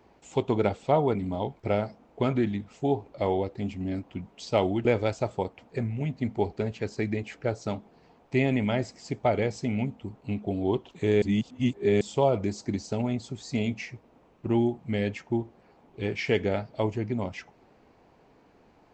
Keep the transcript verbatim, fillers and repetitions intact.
fotografar o animal para, quando ele for ao atendimento de saúde, levar essa foto. É muito importante essa identificação. Tem animais que se parecem muito um com o outro é, e, e é, só a descrição é insuficiente para o médico é, chegar ao diagnóstico.